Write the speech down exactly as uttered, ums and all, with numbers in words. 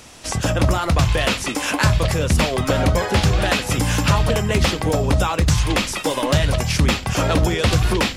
and blind about vanity. Africa's home and the birth of humanity. How can a nation grow without its roots? For the land of the tree, and we're the fruit.